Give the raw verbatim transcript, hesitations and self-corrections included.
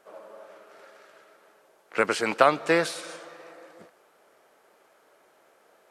Representantes